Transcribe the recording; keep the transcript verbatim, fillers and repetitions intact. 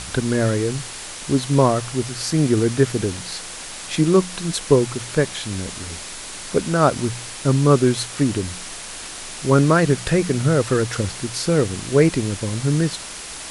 to Marian was marked with a singular diffidence. She looked and spoke affectionately, but not with a mother's freedom. One might have taken her for a trusted servant waiting upon her mistress.